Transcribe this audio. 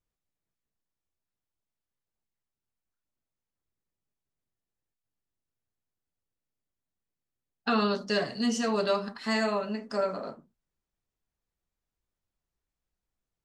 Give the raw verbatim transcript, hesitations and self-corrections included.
嗯，对，那些我都还有那个